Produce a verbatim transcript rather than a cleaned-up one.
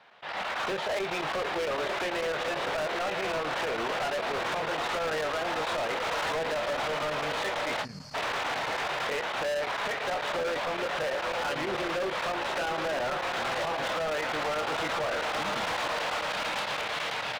This eighteen foot wheel has been here since about nineteen oh two, and it will pump and slurry around the site right up until nineteen sixty-two. It uh, picked up slurry from the pit, and using those pumps down there, pumped slurry to where it was required.